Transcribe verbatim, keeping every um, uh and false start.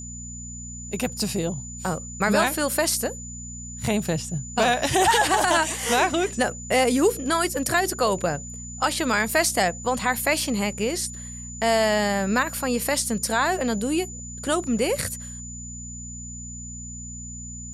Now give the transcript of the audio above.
Ik heb te veel. Oh, maar wel maar, veel vesten? Geen vesten. Oh. Maar, maar goed. Nou, uh, je hoeft nooit een trui te kopen. Als je maar een vest hebt. Want haar fashion hack is... Uh, maak van je vest een trui. En dat doe je. Knoop hem dicht.